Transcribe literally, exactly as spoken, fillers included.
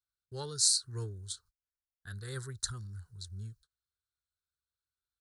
Wallace rose, and every tongue was mute.